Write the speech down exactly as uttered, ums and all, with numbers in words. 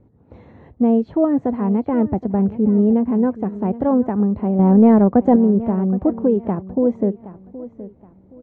ในช่วงสถานการณ์ปัจจุบันคืนนี้นะคะนอกจากสายตรงจากเมืองไทยแล้วเนี่ยเราก็จะมีการพูดคุยกับผู้สื่อ